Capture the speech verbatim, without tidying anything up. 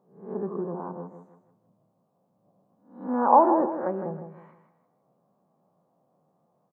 for the good of others, and our ultimate freedom.